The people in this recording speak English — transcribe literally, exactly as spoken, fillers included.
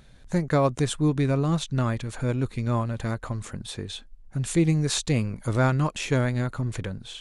Thank God this will be the last night of her looking on at our conferences, and feeling the sting of our not showing our confidence.